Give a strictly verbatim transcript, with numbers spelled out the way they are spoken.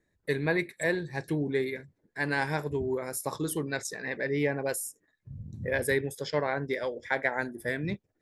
الملك قال هاتوه ليا، انا هاخده هستخلصه لنفسي، يعني هيبقى ليا انا بس، يبقى زي مستشار عندي او حاجه عندي، فاهمني؟